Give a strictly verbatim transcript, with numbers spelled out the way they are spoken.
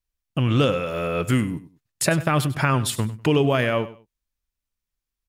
and love you. ten thousand pounds from Bulawayo.